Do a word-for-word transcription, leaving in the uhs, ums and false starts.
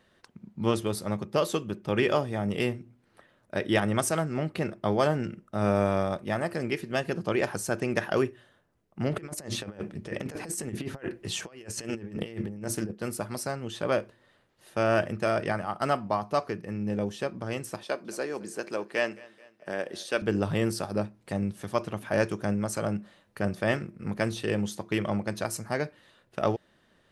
بص بص انا كنت اقصد بالطريقه يعني ايه. آه، يعني مثلا ممكن اولا آه يعني انا كان جه في دماغي كده طريقه حاسها تنجح قوي. ممكن مثلا الشباب، انت انت تحس ان في فرق شويه سن بين ايه، بين الناس اللي بتنصح مثلا والشباب. فانت يعني انا بعتقد ان لو شاب هينصح شاب زيه، بالذات لو كان آه، الشاب اللي هينصح ده كان في فتره في حياته كان مثلا كان فاهم ما كانش مستقيم او ما كانش احسن حاجه.